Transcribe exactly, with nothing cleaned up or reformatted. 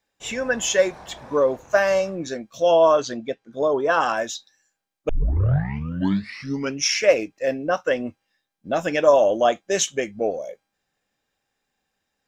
human-shaped, grow fangs and claws and get the glowy eyes, but human-shaped and nothing, nothing at all like this big boy.